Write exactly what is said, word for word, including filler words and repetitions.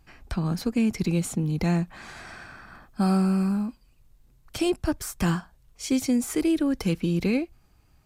더 소개해드리겠습니다. 어, K-팝 스타 시즌 쓰리로 데뷔를